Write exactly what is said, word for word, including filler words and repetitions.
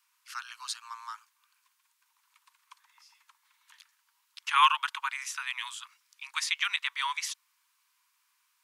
fare le cose man mano. Ciao Roberto Pari di Stadio News. In questi giorni ti abbiamo visto